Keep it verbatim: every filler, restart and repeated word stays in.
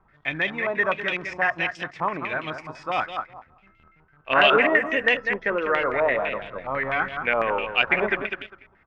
And then you ended up getting sat next to Tony. That must have sucked. Uh, we didn't sit next to each other right away, I don't think. Oh, yeah? No. I think the,